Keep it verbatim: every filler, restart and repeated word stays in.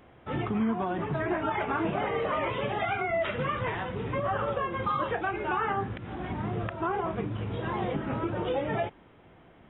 Come here, boy. Look at Mommy. Look at Mommy. Smile. Smile.